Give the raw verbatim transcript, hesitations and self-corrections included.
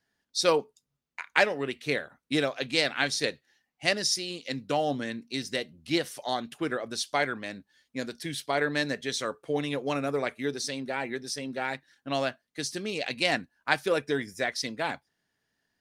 So I don't really care. You know, again, I've said Hennessy and Dahlman is that gif on Twitter of the Spider-Men, you know, the two Spider-Men that just are pointing at one another like you're the same guy, you're the same guy and all that. Because to me, again, I feel like they're the exact same guy.